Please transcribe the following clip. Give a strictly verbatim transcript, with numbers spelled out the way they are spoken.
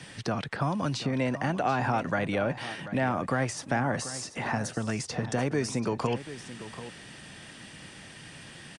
dot com on TuneIn and iHeartRadio. Now, Grace Farris has released her debut single called